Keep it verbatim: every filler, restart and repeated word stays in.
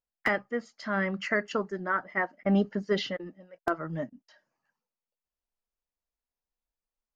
At this time, Churchill did not have any position in the government.